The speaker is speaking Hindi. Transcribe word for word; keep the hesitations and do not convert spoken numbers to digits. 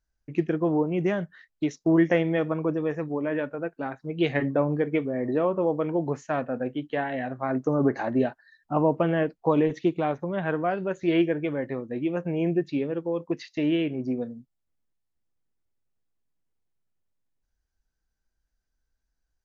कि तेरे को वो नहीं ध्यान कि स्कूल टाइम में अपन को जब ऐसे बोला जाता था क्लास में कि हेड डाउन करके बैठ जाओ, तो अपन को गुस्सा आता था कि क्या यार फालतू में बिठा दिया। अब अपन कॉलेज की क्लासों में हर बार बस यही करके बैठे होते हैं कि बस नींद चाहिए मेरे को और कुछ चाहिए ही नहीं जीवन में।